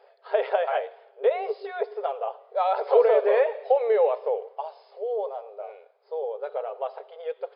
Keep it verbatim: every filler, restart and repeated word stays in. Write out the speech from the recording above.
はいはいはい、練習室なんだ。あ、そうそうそう、これで本名はそう。あ、そうなんだ、うん、そうだからまあ先に言っとく